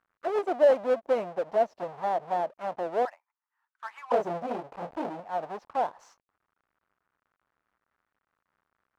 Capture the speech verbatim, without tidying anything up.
It was a very good thing that Dustin had had ample warning, for he was indeed competing out of his class.